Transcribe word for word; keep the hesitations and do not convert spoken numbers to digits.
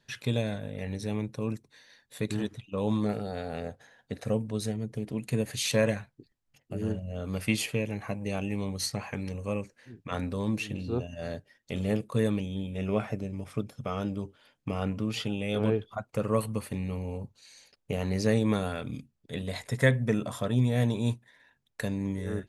مشكلة يعني زي ما انت قلت، فكرة مم. اللي هم آه، اتربوا زي ما انت بتقول كده في الشارع. مم. آه، مفيش فعلا حد يعلمهم الصح من الغلط. ما عندهمش ال- بالظبط. آه، اللي هي القيم اللي الواحد المفروض تبقى عنده. ما عندوش اللي هي برضه ايوه. حتى الرغبة في انه يعني زي ما الاحتكاك بالآخرين يعني ايه. كان مم.